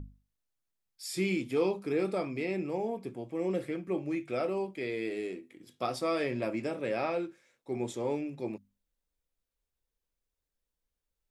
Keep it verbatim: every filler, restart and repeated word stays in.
Sí, yo creo también, ¿no? Te puedo poner un ejemplo muy claro que, que pasa en la vida real, como son, como